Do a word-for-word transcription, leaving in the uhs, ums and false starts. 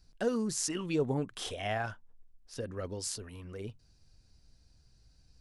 "Oh, Sylvia won't care," said Ruggles serenely.